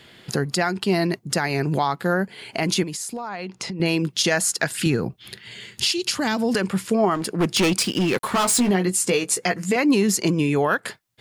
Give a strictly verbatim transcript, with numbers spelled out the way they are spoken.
Arthur Duncan, Diane Walker, and Jimmy Slide, to name just a few. She traveled and performed with J T E across the United States at venues in New York,